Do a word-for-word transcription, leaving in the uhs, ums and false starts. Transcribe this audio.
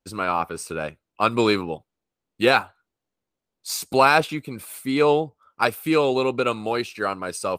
is my office today. Unbelievable. Yeah. Splash, you can feel, I feel a little bit of moisture on myself